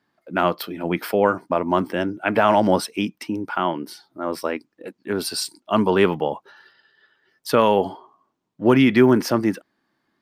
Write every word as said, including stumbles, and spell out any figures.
now it's, you know, week four, about a month in, I'm down almost eighteen pounds. And I was like, it, it was just unbelievable. So what do you do when something's